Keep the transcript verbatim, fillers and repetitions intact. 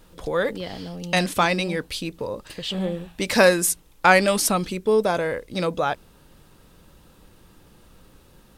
support yeah, and finding people. your people. For sure. Mm-hmm. Because I know some people that are, you know, Black